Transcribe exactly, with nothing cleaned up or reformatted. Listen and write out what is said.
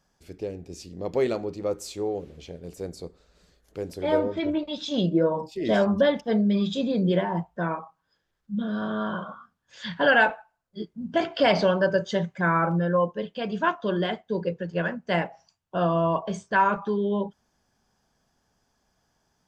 Effettivamente sì, ma poi la motivazione, cioè nel senso, penso che È un veramente... femminicidio, Sì, cioè sì, un sì. bel femminicidio in diretta. Ma allora, perché sono andata a cercarmelo? Perché di fatto ho letto che praticamente eh, è stato